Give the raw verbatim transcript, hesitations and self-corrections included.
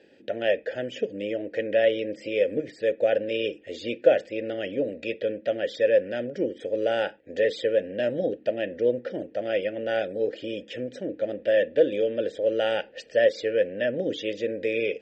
Tanga kamshuk ni yong kendayin siya mukse kwarni jikasi nang yong gitun tanga shira namru tsukla dreshiwa namu tanga dromkang tanga yangna ngohi kimtsang kanta dal yomal tsukla shza shiwa namu shijindi